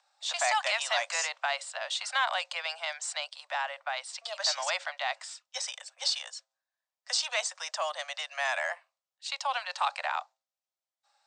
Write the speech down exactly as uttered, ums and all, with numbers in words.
She still gives him likes... good advice, though. She's not, like, giving him snaky, bad advice to keep yeah, him away from Dex. Yes, he is. Yes, she is. Because she basically told him it didn't matter. She told him to talk it out.